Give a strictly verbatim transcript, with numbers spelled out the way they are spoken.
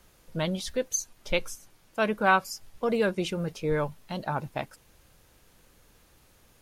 manuscripts, texts, photographs, audio-visual material, and artifacts.